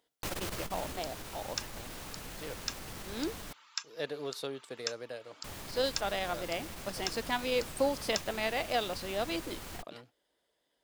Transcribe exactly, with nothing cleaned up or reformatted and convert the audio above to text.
så vill vi ha mer av. Mm. Är det, och så utvärderar vi det då? Så utvärderar vi det. Och sen så kan vi fortsätta med det eller så gör vi ett nytt mål. Mm.